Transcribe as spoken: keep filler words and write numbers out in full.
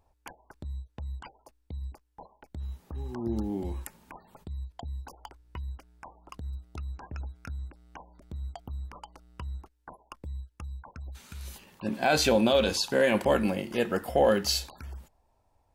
Ooh. And as you'll notice, very importantly, it records